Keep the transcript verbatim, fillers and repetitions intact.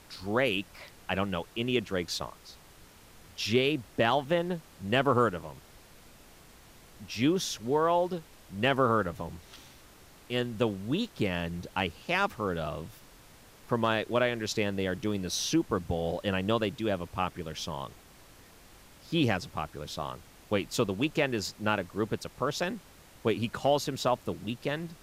Drake. I don't know any of Drake's songs. J Balvin, never heard of him. Juice world, never heard of him. And The Weeknd, I have heard of. From my what I understand, they are doing the Super Bowl, and I know they do have a popular song. He has a popular song. Wait, so The Weeknd is not a group, it's a person? Wait, he calls himself The Weeknd?